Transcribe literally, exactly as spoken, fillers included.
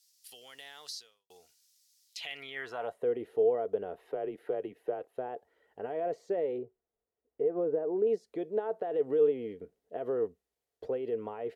thirty-four now, so ten years out of thirty-four, I've been a fatty, fatty, fat, fat. And I gotta say, it was at least good. Not that it really ever played in my